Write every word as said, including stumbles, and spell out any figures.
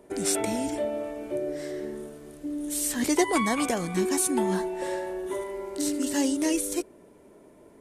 にしている。それでも涙を流すのは君がいない世界